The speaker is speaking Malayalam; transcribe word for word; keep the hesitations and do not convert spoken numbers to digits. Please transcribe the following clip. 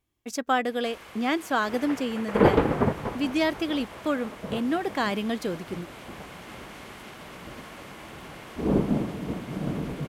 കാഴ്ചപ്പാടുകളെ ഞാൻ സ്വാഗതം ചെയ്യുന്നതിനാൽ വിദ്യാർത്ഥികൾ ഇപ്പോഴും എന്നോട് കാര്യങ്ങൾ ചോദിക്കുന്നു.